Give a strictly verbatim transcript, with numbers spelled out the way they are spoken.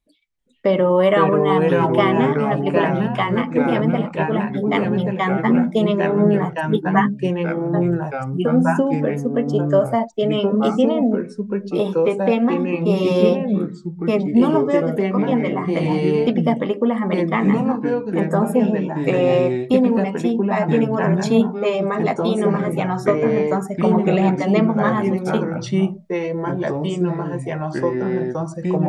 pero era una Pero era una mexicana, una película mexicana, mexicana. una Últimamente las películas mexicana. mexicanas me Últimamente las encantan, películas tienen mexicanas me una chispa, encantan, tienen una son chispa, súper, súper tienen una chistosas, tienen, y chispa tienen súper, súper este, chistosa, temas tienen, y que, tienen súper que no los veo que se temas copian de las, de las que, típicas películas que americanas, no ¿no? los veo que se Entonces, copian de las este, tienen una típicas películas chispa, tienen otro americanas, chiste más latino, más hacia entonces nosotros, eh, entonces como que tienen les una entendemos chispa, más a sus tienen otro chistes. chiste más latino, más hacia nosotros, entonces como